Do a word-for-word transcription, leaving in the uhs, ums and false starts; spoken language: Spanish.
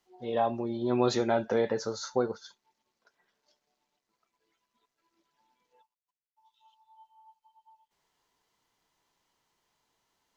Era muy emocionante ver esos juegos.